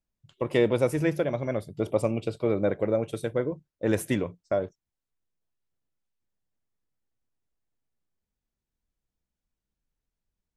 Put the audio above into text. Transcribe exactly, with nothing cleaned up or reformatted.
Porque pues así es la historia más o menos. Entonces pasan muchas cosas. Me recuerda mucho ese juego, el estilo, ¿sabes?